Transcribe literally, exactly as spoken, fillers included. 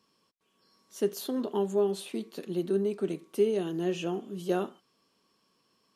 Cette sonde envoie ensuite les données collectées à un agent via '.